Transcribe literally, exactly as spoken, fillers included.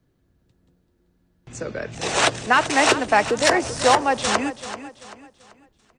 So good. Not to mention the fact that there is so much new